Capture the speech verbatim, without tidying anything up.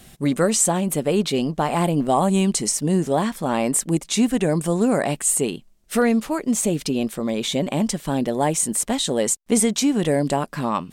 Reverse signs of aging by adding volume to smooth laugh lines with Juvederm Volure X C. For important safety information and to find a licensed specialist, visit Juvederm dot com.